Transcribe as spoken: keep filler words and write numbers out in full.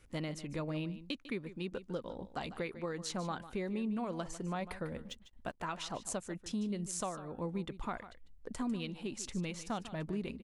Then answered Gawain, It grieveth me but little. Thy great words shall not fear me, nor lessen my courage. But thou shalt suffer teen and sorrow, or we depart. But tell me in haste who may staunch my bleeding.